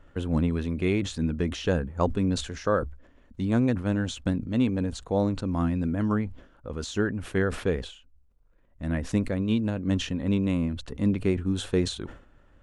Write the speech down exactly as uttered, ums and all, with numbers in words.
When he was engaged in the big shed helping Mister Sharp, the young inventor spent many minutes calling to mind the memory of a certain fair face, and I think I need not mention any names to indicate whose face it was.